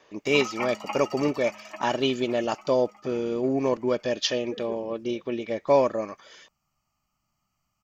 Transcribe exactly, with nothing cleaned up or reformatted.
centesimo, ecco, però comunque arrivi nella top uno o due per cento di quelli che corrono.